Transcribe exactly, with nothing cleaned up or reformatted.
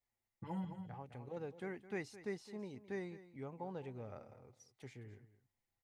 然后整个的就是对对心理对员工的这个就是